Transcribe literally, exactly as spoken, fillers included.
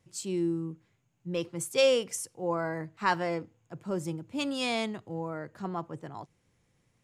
to make mistakes or have an opposing opinion or come up with an alternative.